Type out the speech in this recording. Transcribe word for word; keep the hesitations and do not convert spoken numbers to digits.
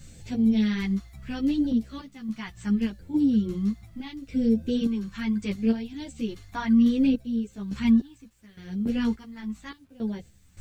ทำงานเพราะไม่มีข้อจำกัดสำหรับผู้หญิงนั่นคือปีหนึ่งพันเจ็ดร้อยห้าสิบตอนนี้ในปีสองพันยี่สิบสามเรากำลังสร้างประวัติ